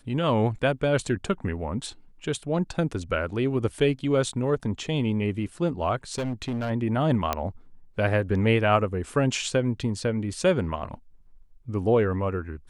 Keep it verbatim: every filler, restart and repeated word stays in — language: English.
You know, that bastard took me once, just one-tenth as badly, with a fake U S North and Cheney Navy flintlock seventeen ninety-nine model that had been made out of a French seventeen seventy-seven model. The lawyer muttered